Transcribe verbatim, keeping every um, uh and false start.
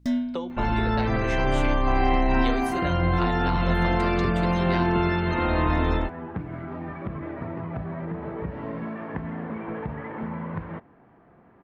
都办理了贷款的手续。有一次呢，还拿了房产证去抵押。